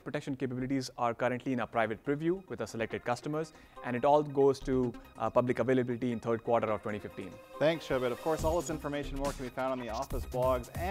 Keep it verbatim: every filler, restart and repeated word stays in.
Protection capabilities are currently in a private preview with our selected customers, and it all goes to uh, public availability in third quarter of twenty fifteen. Thanks, Shobit. Of course, all this information and more can be found on the Office blogs and